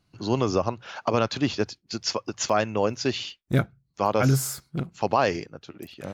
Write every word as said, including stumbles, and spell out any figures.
so eine Sachen. Aber natürlich, das, das zweiundneunzig ja, war das alles, ja. vorbei, natürlich. Ja.